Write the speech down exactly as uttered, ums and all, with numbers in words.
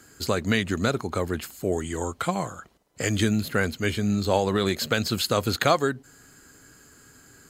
It's like major medical coverage for your car. Engines, transmissions, all the really expensive stuff is covered.